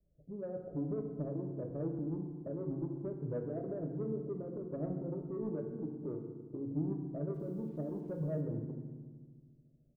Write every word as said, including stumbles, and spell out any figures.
આ ખૂબ જ સારી સફાઈથી અને નિરીક્ષક બજારમાં અન્ય લોકો માટે કામ કરે તેવું નથી ઈચ્છતો. તેથી અમે તેમની સારી સંભાળ લઈશું.